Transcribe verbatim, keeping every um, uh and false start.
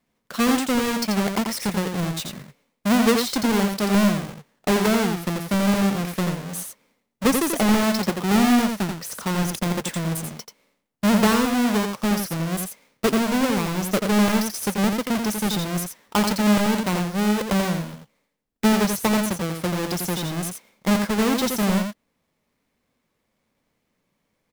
Contrary to your extrovert nature, you wish to be left alone, away from the family and friends. This is owing to the gloomy effects caused by the transit. You value your close ones, but you realize that your most significant decisions are to be made by you only. Be responsible for your decisions, and courageous enough